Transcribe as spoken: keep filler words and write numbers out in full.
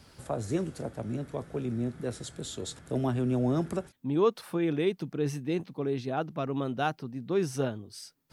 fazendo o tratamento, o acolhimento dessas pessoas. Então, uma reunião ampla. Mioto foi eleito presidente do colegiado para um mandato de dois anos.